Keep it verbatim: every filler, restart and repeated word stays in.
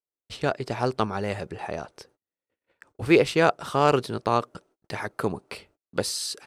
أشياء يتحلطم عليها بالحياة، وفي أشياء خارج نطاق تحكمك، بس